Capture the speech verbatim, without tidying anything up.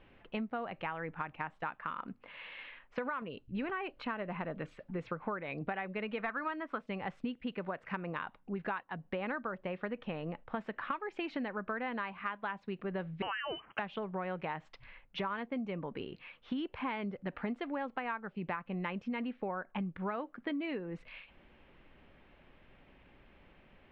info at gallery podcast dot com. So Romney, you and I chatted ahead of this this recording, but I'm going to give everyone that's listening a sneak peek of what's coming up. We've got a banner birthday for the king, plus a conversation that Roberta and I had last week with a very special royal guest, Jonathan Dimbleby. He penned the Prince of Wales biography back in nineteen ninety-four and broke the news